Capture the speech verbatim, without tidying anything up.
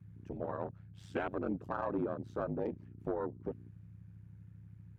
tomorrow, seven and cloudy on Sunday for